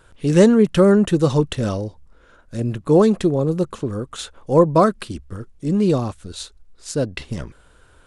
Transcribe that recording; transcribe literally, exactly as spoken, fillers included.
He then returned to the hotel, and going to one of the clerks or barkeeper in the office, said to him,